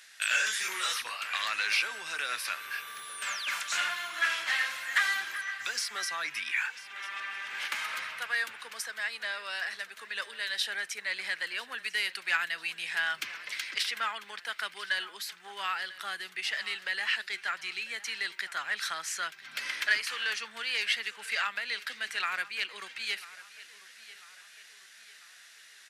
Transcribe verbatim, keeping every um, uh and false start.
آخر الأخبار على جوهر أف أم. بسمة صعيدية. طبعا يومكم مستمعينا واهلا بكم الى اولى نشراتنا لهذا اليوم، والبدايه بعناوينها. اجتماع مرتقب الاسبوع القادم بشان الملاحق التعديليه للقطاع الخاص. رئيس الجمهوريه يشارك في اعمال القمه العربيه الاوروبيه